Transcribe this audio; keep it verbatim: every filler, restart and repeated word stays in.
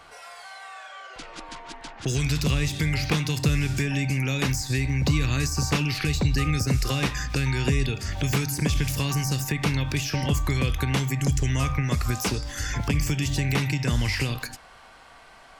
Runde drei, ich bin gespannt auf deine billigen Lines. Wegen dir heißt es, alle schlechten Dinge sind drei. Dein Gerede, du willst mich mit Phrasen zerficken, hab ich schon aufgehört, genau wie du Tomatenmarkwitze. Bring für dich den Genki-Dama-Schlag.